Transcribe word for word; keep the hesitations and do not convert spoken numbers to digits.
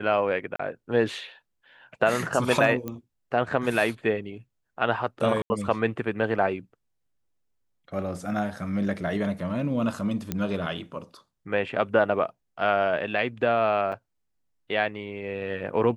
لا يا جدعان ماشي. تعال نخمن سبحان لعيب. الله. تعال نخمن لعيب تاني. انا حط انا طيب خلاص ماشي. خمنت في دماغي لعيب. خلاص انا هخمن لك لعيب انا كمان، وانا خمنت في دماغي لعيب برضه. ماشي ابدا انا بقى. آه اللعيب ده يعني آه، اوروبي.